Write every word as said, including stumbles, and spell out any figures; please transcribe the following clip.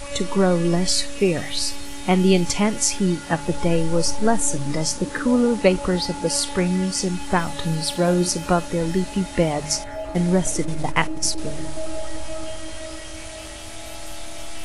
to grow less fierce, and the intense heat of the day was lessened as the cooler vapors of the springs and fountains rose above their leafy beds and rested in the atmosphere.